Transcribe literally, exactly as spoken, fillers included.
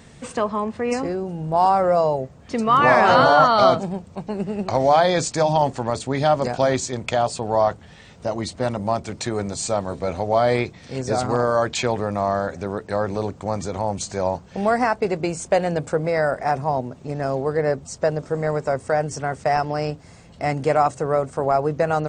Still home for you? Tomorrow. Tomorrow. Oh. Uh, Hawaii is still home from us. We have a yeah. place in Castle Rock that we spend a month or two in the summer, but Hawaii is, is our where home. Our children are, the, our little ones at home still. And we're happy to be spending the premiere at home. You know, we're going to spend the premiere with our friends and our family and get off the road for a while. We've been on the